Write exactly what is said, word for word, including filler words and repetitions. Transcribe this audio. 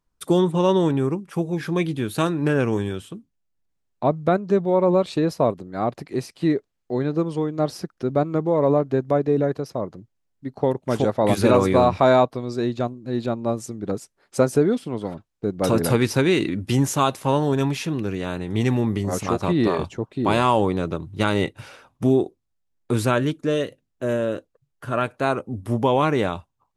Gone falan oynuyorum. Çok hoşuma gidiyor. Sen neler oynuyorsun? Abi ben de bu aralar şeye sardım ya. Artık eski oynadığımız oyunlar sıktı. Ben de bu aralar Dead by Daylight'a sardım. Bir korkmaca Çok falan. güzel Biraz daha oyun. hayatımız heyecan heyecanlansın biraz. Sen seviyorsun o zaman Dead by Ta tabii Daylight. tabii bin saat falan oynamışımdır yani. Minimum bin Aa, saat çok iyi, hatta. çok iyi. Bayağı oynadım. Yani bu özellikle e, karakter Buba var ya.